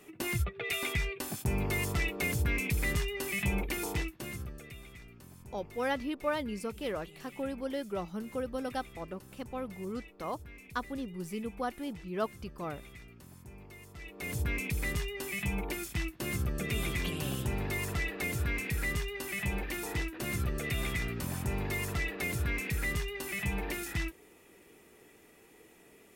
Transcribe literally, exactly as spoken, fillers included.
অপৰাধীৰ পৰা নিজকে ৰক্ষা কৰিবলৈ গ্ৰহণ কৰিব লগা পদক্ষেপৰ গুৰুত্ব আপুনি বুজি নোপোৱাটোৱেই বিৰক্তিকৰ।